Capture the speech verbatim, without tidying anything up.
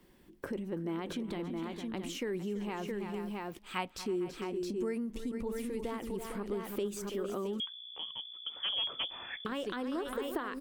could have imagined. I imagine. I'm sure you have. Sure you have had to had to bring people through that. You've probably faced your own. I, I love the fact